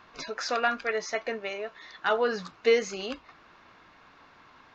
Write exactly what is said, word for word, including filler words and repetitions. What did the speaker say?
took so long for the second video. I was busy.